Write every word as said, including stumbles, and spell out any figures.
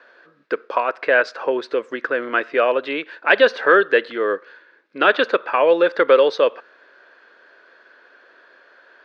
the podcast host of Reclaiming My Theology. I just heard that you're not just a power lifter, but also a